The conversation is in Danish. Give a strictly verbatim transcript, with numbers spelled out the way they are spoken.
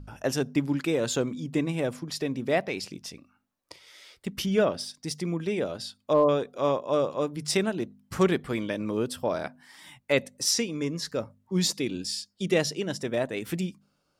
altså det vulgære, som i denne her fuldstændig hverdagslige ting. Det piger os, det stimulerer os, og, og, og, og vi tænder lidt på det på en eller anden måde, tror jeg. At se mennesker udstilles i deres inderste hverdag, fordi